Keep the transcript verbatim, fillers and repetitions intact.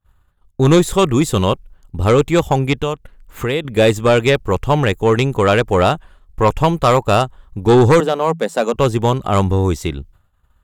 ঊনৈশ শ দুই চনত ভাৰতীয় সংগীতত ফ্ৰেড গাইচবাৰ্গে প্ৰথম ৰেকৰ্ডিং কৰাৰে পৰা প্ৰথম তাৰকা গৌহৰ জানৰ পেচাগত জীৱন আৰম্ভ হৈছিল।